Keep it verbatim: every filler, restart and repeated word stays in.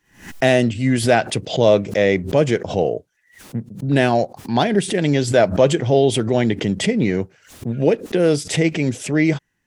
and use that to plug a budget hole. Now, my understanding is that budget holes are going to continue. What does taking three